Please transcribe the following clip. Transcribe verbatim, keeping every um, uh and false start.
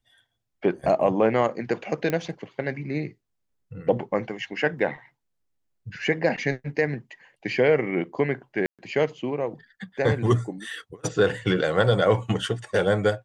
في... آه الله ينور، انت بتحط نفسك في الخانه دي ليه؟ مم. طب انت مش مشجع، مش مشجع عشان تعمل تشير كوميك، ت- تشير صوره وتعمل كوميك. بص، للامانه انا اول ما شفت الاعلان ده